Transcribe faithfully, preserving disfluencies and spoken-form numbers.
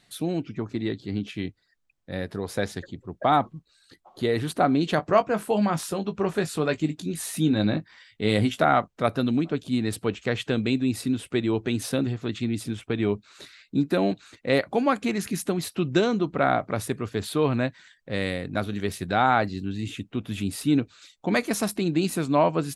assunto que eu queria que a gente é, trouxesse aqui para o papo, que é justamente a própria formação do professor, daquele que ensina, né? É, a gente está tratando muito aqui nesse podcast também do ensino superior, pensando e refletindo no ensino superior. Então, é, como aqueles que estão estudando para ser professor, né, é, nas universidades, nos institutos de ensino, como é que essas tendências novas